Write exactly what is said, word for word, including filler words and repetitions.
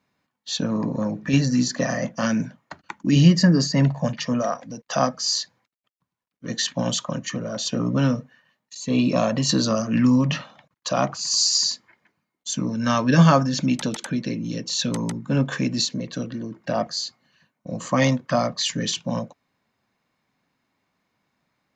So I'll paste this guy, and we're hitting the same controller, the task response controller. So we're going to say uh, this is a load task. So now we don't have this method created yet, so we're going to create this method load task. We'll find task response.